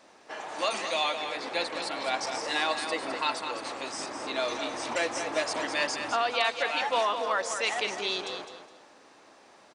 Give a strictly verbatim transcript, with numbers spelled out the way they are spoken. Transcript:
Love the dog because he does wear sunglasses, and I also take him to hospitals because, you know, he spreads the best free message. Oh yeah, for people who are sick indeed.